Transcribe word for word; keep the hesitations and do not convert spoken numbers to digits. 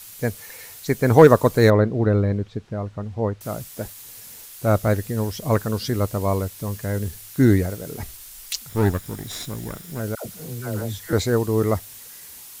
Sitten, sitten hoivakoteja olen uudelleen nyt sitten alkanut hoitaa, että tämä päiväkin on alkanut sillä tavalla, että on käynyt Kyyjärvellä hoivakodissa ja näillä seuduilla.